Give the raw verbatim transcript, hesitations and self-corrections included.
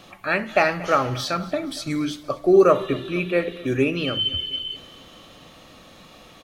Anti-tank rounds sometimes use a core of depleted uranium.